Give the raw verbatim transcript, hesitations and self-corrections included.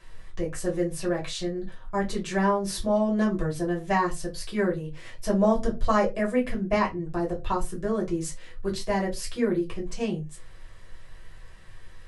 Tactics of insurrection are to drown small numbers in a vast obscurity, to multiply every combatant by the possibilities which that obscurity contains.